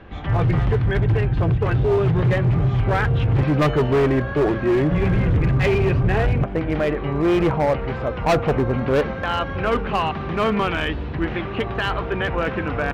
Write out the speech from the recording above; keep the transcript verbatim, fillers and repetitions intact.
I've been stripped from everything, so I'm starting all over again from scratch. This is like a really important view. You're going to be using an alias name. I think you made it really hard for yourself. I probably wouldn't do it. Uh, no car, no money. We've been kicked out of the networking event.